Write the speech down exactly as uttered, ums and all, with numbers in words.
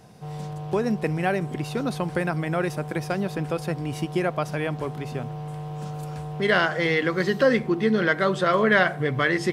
pueden terminar en prisión o son penas menores a tres años, entonces ni siquiera pasarían por prisión? Mira, eh, lo que se está discutiendo en la causa ahora me parece